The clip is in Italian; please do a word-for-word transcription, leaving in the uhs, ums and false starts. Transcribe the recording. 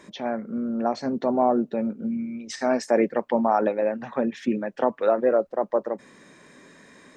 Cioè, mhmm, la sento molto e, mhmm, secondo me starei troppo male vedendo quel film, è troppo davvero troppo, tro